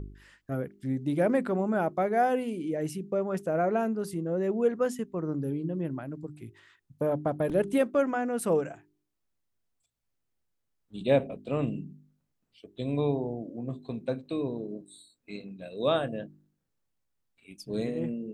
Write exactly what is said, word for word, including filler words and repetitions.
A ver, dígame cómo me va a pagar y, y ahí sí podemos estar hablando. Si no, devuélvase por donde vino mi hermano, porque para perder tiempo, hermano, sobra. Mirá, patrón, yo tengo unos contactos en la aduana que Sí. pueden